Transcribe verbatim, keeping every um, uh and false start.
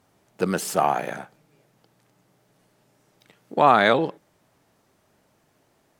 the Messiah. While